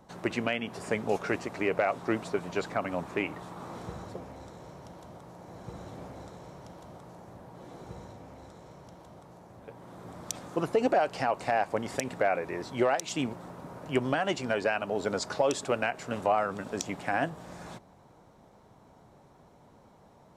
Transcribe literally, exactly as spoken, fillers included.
but you may need to think more critically about groups that are just coming on feed. Well, the thing about cow-calf, when you think about it, is you're actually you're managing those animals in as close to a natural environment as you can.